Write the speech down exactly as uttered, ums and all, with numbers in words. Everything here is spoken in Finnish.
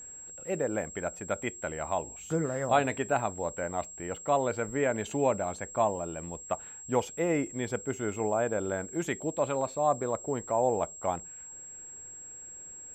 Edelleen pidät sitä titteliä hallussa. Kyllä, joo. Ainakin tähän vuoteen asti. Jos Kalle sen vie, niin suodaan se Kallelle, mutta jos ei, niin se pysyy sulla edelleen. yhdeksänkymmentäkuusi Saabilla kuinka ollakaan.